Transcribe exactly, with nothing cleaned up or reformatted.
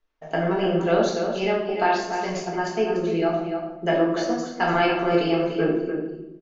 tan melindrós era ocupar-se sense massa il·lusió de luxes que mai podríem fruir.